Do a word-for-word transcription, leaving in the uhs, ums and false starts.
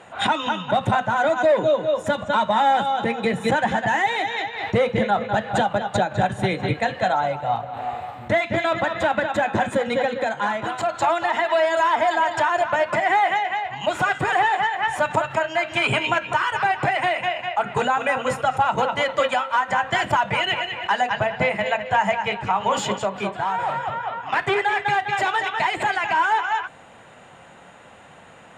हम वफादारों को सब आवाज देंगे सरहदें, देखना बच्चा बच्चा घर से निकल कर आएगा, देखना बच्चा बच्चा घर से निकल कर आएगा। कौन है वो राहे लाचार बैठे हैं, मुसाफिर है सफर करने की हिम्मतदार बैठे हैं, और गुलामे मुस्तफा होते तो यहाँ आ जाते साबिर, अलग बैठे हैं लगता है कि खामोश चौकीदार। मदीना का चमन कैसा लगा,